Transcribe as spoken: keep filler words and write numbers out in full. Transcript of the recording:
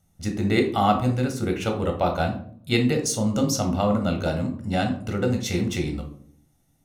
രാജ്യത്തിന്റെ ആഭ്യന്തര സുരക്ഷ ഉറപ്പാക്കാൻ എന്റെ സ്വന്തം സംഭാവന നൽകാനും ഞാൻ ദൃഢനിശ്ചയം ചെയ്യുന്നു.